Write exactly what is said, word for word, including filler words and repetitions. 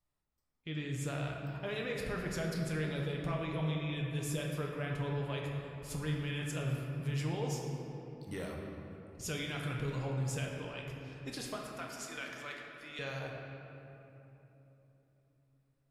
it is, uh, I mean, it makes perfect sense considering that they probably only needed this set for a grand total of like three minutes of visuals. Yeah. So you're not going to build a whole new set, but like, it's just fun sometimes to see that because like the, uh,